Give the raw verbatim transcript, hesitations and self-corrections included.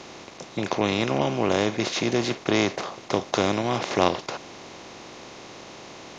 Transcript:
incluindo uma mulher vestida de preto tocando uma flauta.